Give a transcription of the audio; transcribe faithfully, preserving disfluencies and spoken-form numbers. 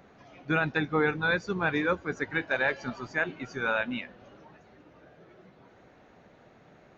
Durante el gobierno de su marido fue secretaria de Acción Social y Ciudadanía.